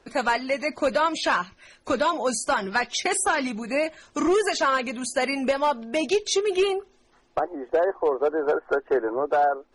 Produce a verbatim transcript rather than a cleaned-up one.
متولد کدام شهر، کدام استان و چه سالی بوده، روزش هم اگه دوست دارین به ما بگید چی میگین؟ من هجدهم خرداد هزار و سیصد و چهل و نه در